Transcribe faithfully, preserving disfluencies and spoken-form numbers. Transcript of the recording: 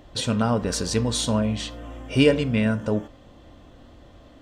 racional dessas emoções realimenta o